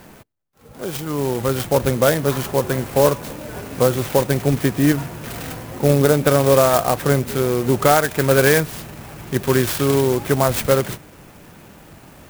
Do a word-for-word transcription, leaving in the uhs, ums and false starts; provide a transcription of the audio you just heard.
Vejo, vejo o Sporting bem, vejo o Sporting forte, vejo o Sporting competitivo, com um grande treinador à, à frente do C A R, que é madeirense, e por isso o que eu mais espero é que